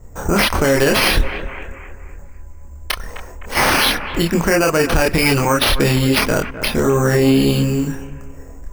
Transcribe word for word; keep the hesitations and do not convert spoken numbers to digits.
Let's clear this. You can clear that by typing in workspace.terrain